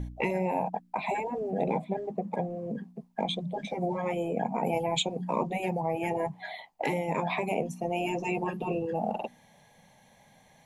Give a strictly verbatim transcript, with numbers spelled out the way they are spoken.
آه، أحيانا الأفلام بتبقى م- عشان تنشر وعي، يعني عشان قضية معينة، آه، أو حاجة إنسانية زي برضو